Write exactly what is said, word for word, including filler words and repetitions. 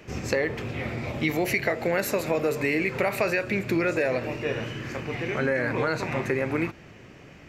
certo? E vou ficar com essas rodas dele pra fazer a pintura dela. Olha, mano, essa ponteirinha é bonita.